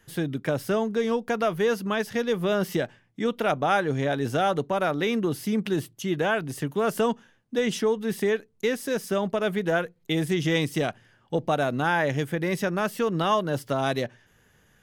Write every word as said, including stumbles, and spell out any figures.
Sua educação ganhou cada vez mais relevância e o trabalho realizado para além do simples tirar de circulação deixou de ser exceção para virar exigência. O Paraná é referência nacional nesta área.